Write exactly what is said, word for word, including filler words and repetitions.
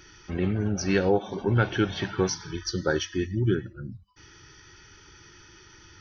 nehmen sie auch unnatürliche Kost wie zum Beispiel Nudeln an.